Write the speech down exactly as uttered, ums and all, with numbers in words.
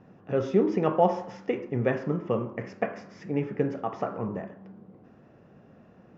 I assume Singapore's state investment firm expects significant upside on that